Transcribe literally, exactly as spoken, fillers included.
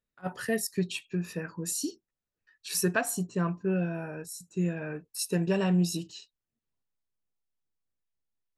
Après, ce que tu peux faire aussi, je sais pas si tu es un peu, heu, si tu es, heu, si tu aimes bien la musique?